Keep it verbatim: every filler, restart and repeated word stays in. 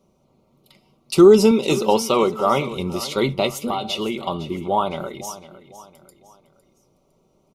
Tourism is also a growing industry based largely on the wineries.